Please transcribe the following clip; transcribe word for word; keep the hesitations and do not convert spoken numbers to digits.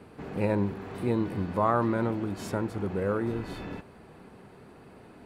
And in environmentally sensitive areas,